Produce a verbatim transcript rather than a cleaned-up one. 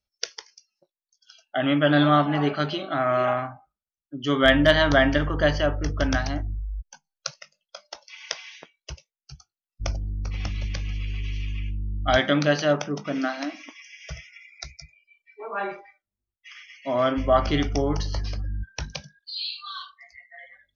Admin panel में आपने देखा कि आ, जो वेंडर है वेंडर को कैसे अप्रूव करना है। आइटम कैसे अप्रूव करना है और बाकी रिपोर्ट्स